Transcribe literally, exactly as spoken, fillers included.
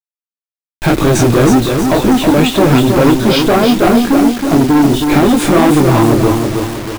Herr Präsident, auch ich möchte Herrn Bolkestein danken, an den ich keine Frage habe.